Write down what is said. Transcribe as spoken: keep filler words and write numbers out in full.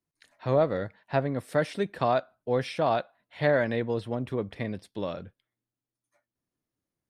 However, having a freshly caught or shot hare enables one to obtain its blood.